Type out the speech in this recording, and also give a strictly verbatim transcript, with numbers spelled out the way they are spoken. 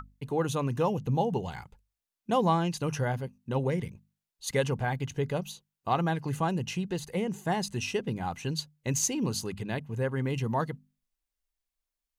Make orders on the go with the mobile app. No lines, no traffic, no waiting. Schedule package pickups, automatically find the cheapest and fastest shipping options, and seamlessly connect with every major market.